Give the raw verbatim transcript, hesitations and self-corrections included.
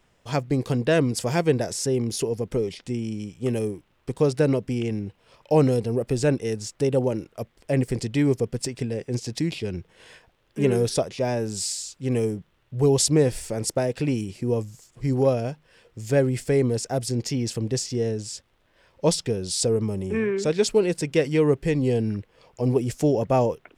have been condemned for having that same sort of approach. The, you know, because they're not being honoured and represented, they don't want a, anything to do with a particular institution, you mm. know, such as, you know, Will Smith and Spike Lee, who are who were very famous absentees from this year's Oscars ceremony. Mm. So I just wanted to get your opinion on what you thought about